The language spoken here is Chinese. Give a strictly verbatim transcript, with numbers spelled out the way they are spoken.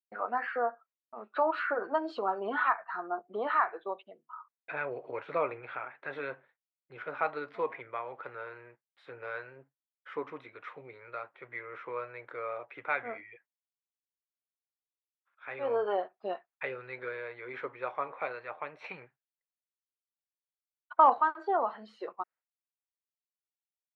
那是呃中式。那你喜欢林海他们林海的作品吗？哎，我我知道林海，但是你说他的作品吧，我可能只能说出几个出名的，就比如说那个《琵琶语》，嗯，还有对对对对，还有那个有一首比较欢快的叫《欢庆》。哦，欢庆我很喜欢。